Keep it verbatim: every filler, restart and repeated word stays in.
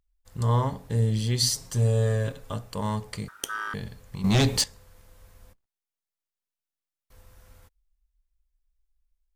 Non, euh, juste... Euh, attends quelques minutes.